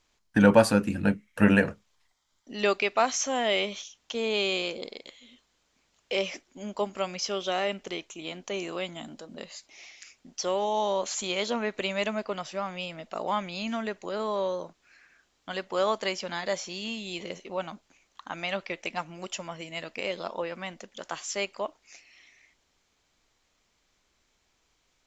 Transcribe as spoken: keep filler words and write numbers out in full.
Te lo paso a ti, no hay problema. Lo que pasa es que es un compromiso ya entre cliente y dueña, entonces yo, si ella me, primero me conoció a mí, me pagó a mí, no le puedo, no le puedo traicionar así y decir, bueno, a menos que tengas mucho más dinero que ella, obviamente, pero estás seco.